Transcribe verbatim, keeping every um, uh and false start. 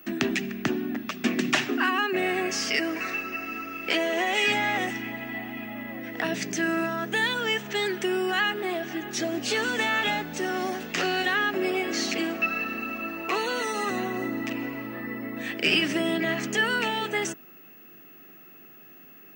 I miss you, yeah, yeah. After all that we've been through, I never told you that I do, but I miss you. Ooh. Even after